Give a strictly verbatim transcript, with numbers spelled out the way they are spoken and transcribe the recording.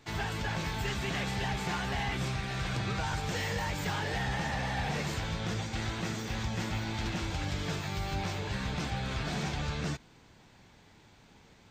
Feste sind sie nicht lächerlich, macht sie lächerlich.